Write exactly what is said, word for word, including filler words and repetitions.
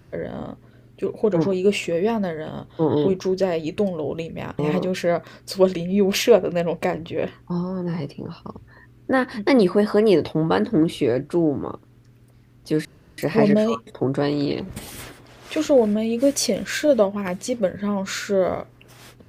人，就或者说一个学院的人会住在一栋楼里面，你、嗯、看就是做邻幼社的那种感觉。哦，那还挺好。那那你会和你的同班同学住吗？就是还是同专业？就是我们一个寝室的话，基本上是